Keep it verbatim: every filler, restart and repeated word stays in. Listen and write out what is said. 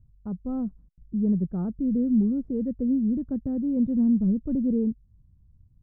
அப்பா, எனது காப்பீடு முழு சேதத்தையும் ஈடுகட்டாது என்று நான் பயப்படுகிறேன்.